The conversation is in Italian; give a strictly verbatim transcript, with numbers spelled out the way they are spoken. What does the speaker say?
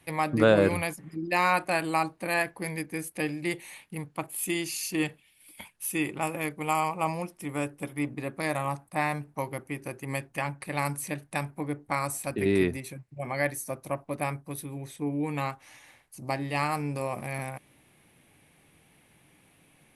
ma di cui Vero. una è svegliata e l'altra è, quindi te stai lì, impazzisci. Sì, la, eh, la, la multipla è terribile, poi erano a tempo, capito? Ti mette anche l'ansia il tempo che passa, te che Sì. dici, "Beh, magari sto troppo tempo su, su una, sbagliando. eh."